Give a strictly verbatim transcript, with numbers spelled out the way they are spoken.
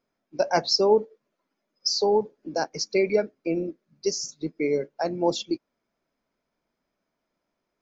The episode showed the stadium in disrepair and mostly